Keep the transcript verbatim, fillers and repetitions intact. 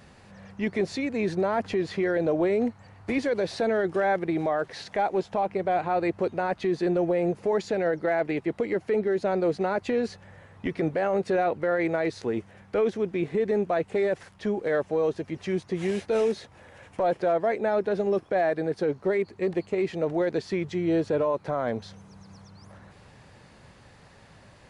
You can see these notches here in the wing. These are the center of gravity marks. Scott was talking about how they put notches in the wing for center of gravity. If you put your fingers on those notches, you can balance it out very nicely. Those would be hidden by K F two airfoils if you choose to use those. But uh, right now it doesn't look bad, and it's a great indication of where the C G is at all times.